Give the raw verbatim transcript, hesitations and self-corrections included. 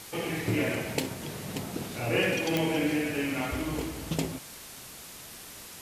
Cristiano, saber cómo tener una cruz